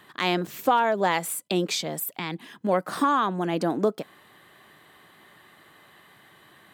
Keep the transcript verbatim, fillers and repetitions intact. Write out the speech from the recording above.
I am far less anxious and more calm when I don't look at